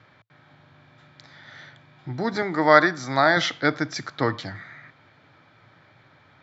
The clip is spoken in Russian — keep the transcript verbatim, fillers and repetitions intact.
Будем говорить, знаешь, это тиктоки.